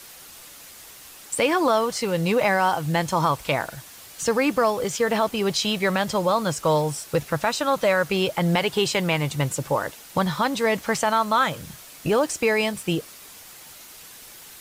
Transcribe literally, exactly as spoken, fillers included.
Say hello to a new era of mental health care. Cerebral is here to help you achieve your mental wellness goals with professional therapy and medication management support. one hundred percent online. You'll experience the